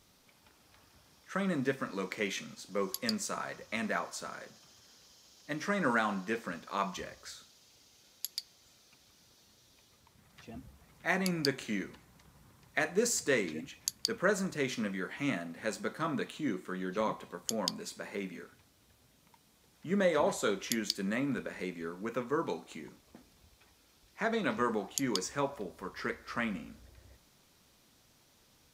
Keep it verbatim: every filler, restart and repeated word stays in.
Train in different locations, both inside and outside, and train around different objects. Jim? Adding the cue. At this stage, Jim? The presentation of your hand has become the cue for your dog to perform this behavior. You may also choose to name the behavior with a verbal cue. Having a verbal cue is helpful for trick training.